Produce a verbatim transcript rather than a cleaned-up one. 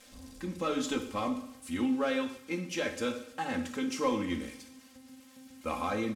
composed of pump, fuel rail, injector and control unit. The high